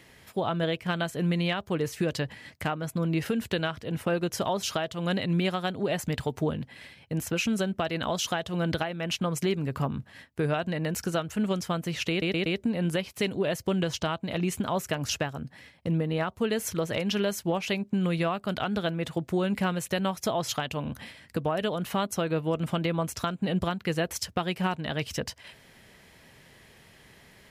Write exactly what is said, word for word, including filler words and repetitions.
Afroamerikaners in Minneapolis führte, kam es nun die fünfte Nacht in Folge zu Ausschreitungen in mehreren U S-Metropolen. Inzwischen sind bei den Ausschreitungen drei Menschen ums Leben gekommen. Behörden in insgesamt fünfundzwanzig Städten in sechzehn U S-Bundesstaaten erließen Ausgangssperren. In Minneapolis, Los Angeles, Washington, New York und anderen Metropolen kam es dennoch zu Ausschreitungen. Gebäude und Fahrzeuge wurden von Demonstranten in Brand gesetzt, Barrikaden errichtet.